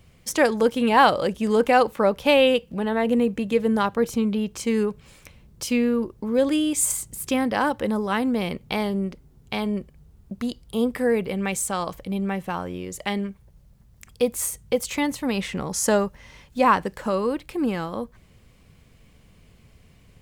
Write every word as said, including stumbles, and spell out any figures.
Start looking out. Like you look out for, okay, when am I going to be given the opportunity to to really s- stand up in alignment and and be anchored in myself and in my values. And it's it's transformational. So yeah, the code, Camille,